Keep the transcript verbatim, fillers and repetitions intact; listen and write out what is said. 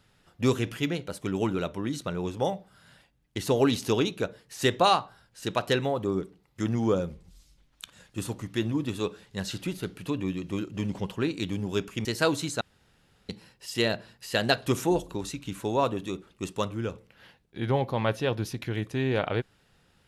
de réprimer, parce que le rôle de la police, malheureusement, et son rôle historique, c'est pas, c'est pas tellement de, de nous, euh, de s'occuper de nous, de, et ainsi de suite, c'est plutôt de, de, de, de nous contrôler et de nous réprimer. C'est ça aussi, ça. C'est un, c'est un acte fort aussi qu'il faut voir de, de, de ce point de vue-là. Et donc, en matière de sécurité, avec